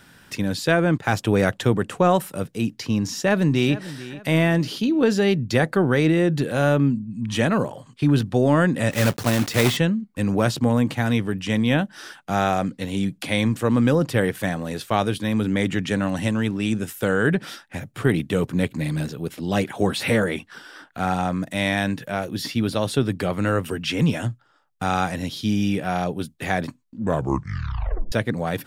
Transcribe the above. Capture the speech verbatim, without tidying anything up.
eighteen oh seven, passed away October twelfth of eighteen seventy, and he was a decorated um, general. He was born in a plantation in Westmoreland County, Virginia, um, and he came from a military family. His father's name was Major General Henry Lee the third. Had a pretty dope nickname as it with Light Horse Harry, um, and uh, it was, he was also the governor of Virginia, uh, and he uh, was had Robert. second wife,